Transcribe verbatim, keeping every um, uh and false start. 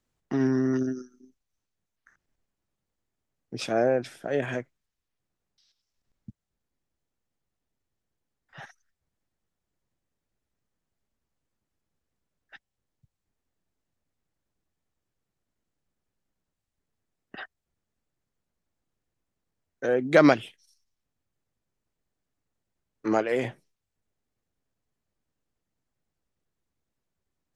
مم، مش عارف اي حاجة. آه، الجمل. امال ايه؟